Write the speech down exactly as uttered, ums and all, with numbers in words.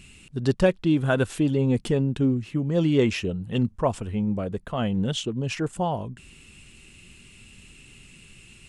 The detective had a feeling akin to humiliation in profiting by the kindness of Mister Fogg.